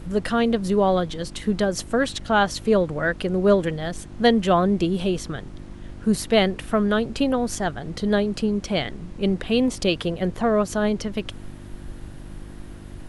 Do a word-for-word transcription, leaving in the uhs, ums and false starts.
the kind of zoologist who does first-class fieldwork in the wilderness than John D. Haseman, who spent from nineteen oh seven to nineteen ten in painstaking and thorough scientific